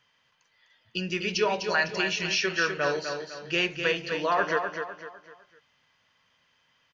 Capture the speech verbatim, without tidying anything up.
Individual plantation sugar mills gave way to larger